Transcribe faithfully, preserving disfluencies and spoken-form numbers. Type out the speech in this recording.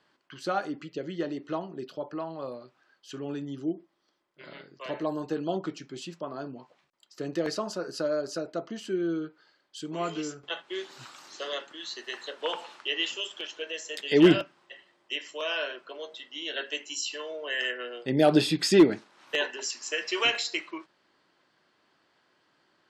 tout ça. Et puis, tu as vu, il y a les plans, les trois plans euh, selon les niveaux. Euh, ouais. Trois plans d'entêlement que tu peux suivre pendant un mois. C'était intéressant, ça, ça, ça t'a plu ce, ce mois oui, de... ça m'a plu, ça m'a plu, c'était très bon. Il y a des choses que je connaissais déjà. Et oui. Des fois, euh, comment tu dis, répétition et... Euh, et mère de succès, ouais. Mère de succès. Tu vois que je t'écoute.